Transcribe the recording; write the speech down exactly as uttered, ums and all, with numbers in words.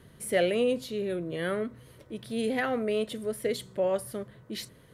excelente reunião e que realmente vocês possam estar